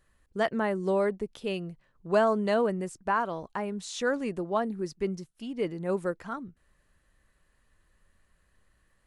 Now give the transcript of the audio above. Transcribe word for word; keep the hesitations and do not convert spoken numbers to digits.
Let my lord the king well know in this battle I am surely the one who has been defeated and overcome."